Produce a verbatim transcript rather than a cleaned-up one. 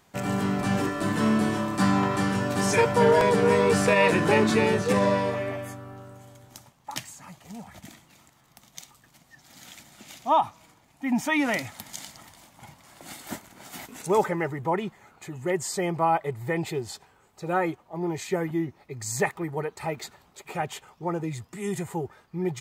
Separate roots and adventures, yeah. Fuck's sake, anyway. Oh, didn't see you there. Welcome everybody to Red Sandbar Adventures. Today I'm going to show you exactly what it takes to catch one of these beautiful